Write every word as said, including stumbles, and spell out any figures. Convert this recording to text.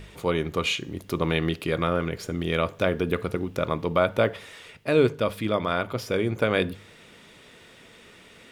forintos, mit tudom én mikért, nem emlékszem miért adták, de gyakorlatilag utána dobálták. Előtte a Fila márka szerintem egy